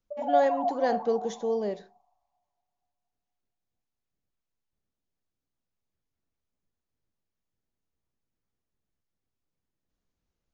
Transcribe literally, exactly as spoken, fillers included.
Não é muito grande, pelo que eu estou a ler.